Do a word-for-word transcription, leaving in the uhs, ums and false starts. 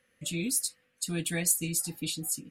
produced to address these deficiencies.